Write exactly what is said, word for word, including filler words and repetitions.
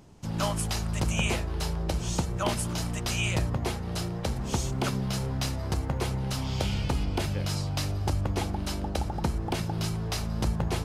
Don't spook the deer. Don't spook the deer. Yes.